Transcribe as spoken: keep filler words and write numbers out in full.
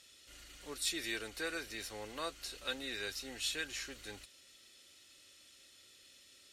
Ur ttidirent ara di twennaḍt anida timsal cuddent.